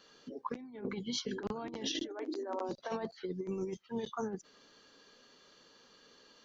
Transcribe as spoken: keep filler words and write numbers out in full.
Kuba imyuga igishyirwamo abanyeshuri bagize amanota make biri mu bituma ikomeza kugora